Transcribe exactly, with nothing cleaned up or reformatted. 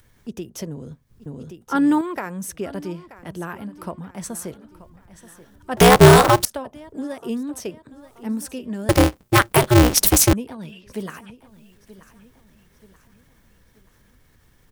idé til noget. noget. Og nogle gange sker der det, at legen kommer af sig selv. Og det, der opstår ud af ingenting, er måske noget af det, jeg er allermest fascineret af ved leg.